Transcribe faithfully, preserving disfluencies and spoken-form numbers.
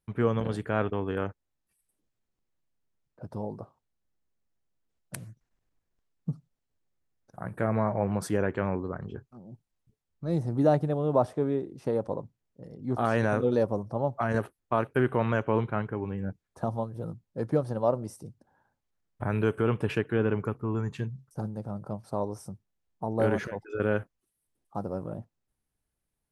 Şampiyonumuz Evet, Icardi oluyor. kötü oldu. Kanka ama olması gereken oldu bence. Neyse bir dahakine bunu başka bir şey yapalım. E, yurt dışı Aynen. takımlarıyla yapalım, tamam. Aynen. Farklı bir konuda yapalım kanka bunu yine. Tamam canım. Öpüyorum seni. Var mı bir isteğin? Ben de öpüyorum. Teşekkür ederim katıldığın için. Sen de kankam, sağ olasın. Allah'a emanet ol. Görüşmek üzere. Hadi bay bay.